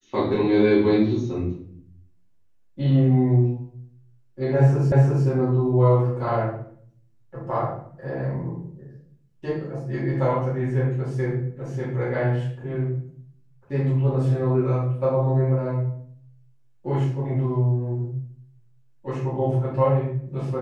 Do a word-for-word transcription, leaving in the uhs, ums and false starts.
De facto, é uma ideia bem interessante. E, e nessa, nessa cena do wildcard, epá, é, eu eu estava-te a dizer para ser para ser para gajos que, que têm dupla nacionalidade, porque estava-me a lembrar hoje, quando, hoje com a convocatória da